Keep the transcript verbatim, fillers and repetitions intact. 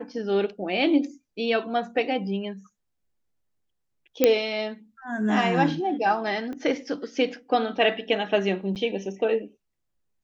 tesouro com eles e algumas pegadinhas. Porque, ah, eu Ana, acho legal, né? Não sei se, tu, se tu, quando tu era pequena faziam contigo essas coisas.